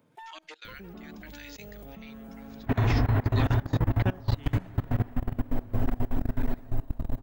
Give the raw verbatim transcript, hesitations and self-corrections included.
Popular, the advertising campaign proved to be short-lived.